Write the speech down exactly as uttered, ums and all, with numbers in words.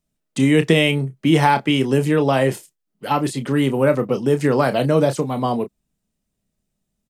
do your thing, be happy, live your life, obviously grieve or whatever, but live your life. I know that's what my mom would